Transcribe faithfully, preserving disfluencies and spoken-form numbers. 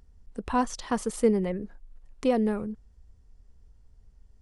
The past has a synonym, the unknown.